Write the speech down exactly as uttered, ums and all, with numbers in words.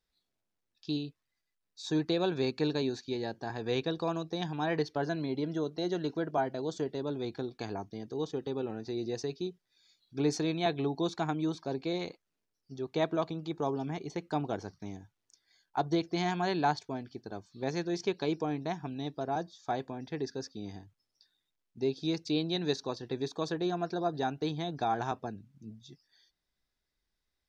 कि suitable vehicle का use किया जाता है। व्हीकल कौन होते हैं? हमारे डिस्पर्जन मीडियम जो होते हैं, जो लिक्विड पार्ट है वो सुइटेबल व्हीकल कहलाते हैं, तो वो सुइटेबल होना चाहिए। जैसे कि ग्लिसरीन या ग्लूकोज का हम यूज़ करके जो कैप लॉकिंग की प्रॉब्लम है इसे कम कर सकते हैं। अब देखते हैं हमारे लास्ट पॉइंट की तरफ। वैसे तो इसके कई पॉइंट हैं, हमने पर आज फाइव पॉइंट से डिस्कस किए हैं। देखिए, चेंज इन विस्कोसिटी। विस्कोसिटी का मतलब आप जानते ही हैं, गाढ़ापन।